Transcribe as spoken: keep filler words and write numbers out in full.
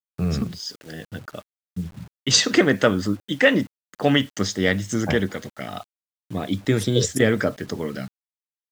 うん、そうですよね。なんか、うん、一生懸命多分いかにコミットしてやり続けるかとか、はい、まあ一定の品質でやるかっていうところで